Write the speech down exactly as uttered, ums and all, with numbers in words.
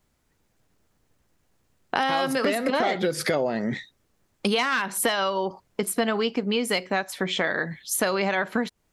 Um, How's it was band good. Practice going? Yeah, so it's been a week of music, that's for sure. So we had our first